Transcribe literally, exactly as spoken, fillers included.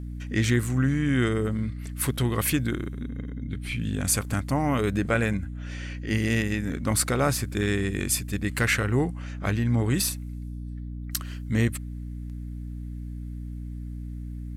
Et j'ai voulu euh, photographier de, depuis un certain temps euh, des baleines. Et dans ce cas-là, c'était, c'était des cachalots à l'île Maurice. Mais